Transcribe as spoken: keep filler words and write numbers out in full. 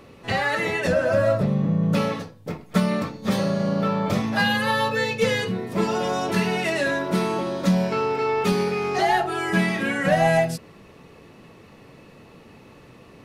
Add it up. I've been getting pulled in every direction.